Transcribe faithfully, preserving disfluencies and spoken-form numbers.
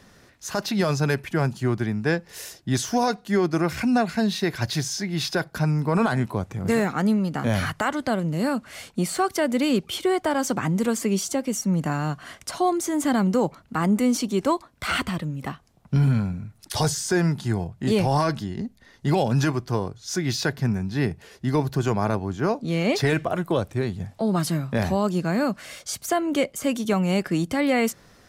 사칙 연산에 필요한 기호들인데 이 수학 기호들을 한날 한시에 같이 쓰기 시작한 거는 아닐 것 같아요. 네, 아닙니다. 네. 다 따로따로인데요. 이 수학자들이 필요에 따라서 만들어 쓰기 시작했습니다. 처음 쓴 사람도 만든 시기도 다 다릅니다. 음, 덧셈 기호, 이 예. 더하기 이거 언제부터 쓰기 시작했는지 이거부터 좀 알아보죠. 예. 제일 빠를 것 같아요, 이게. 어, 맞아요. 예. 더하기가요. 십삼 세기경에 그 이탈리아의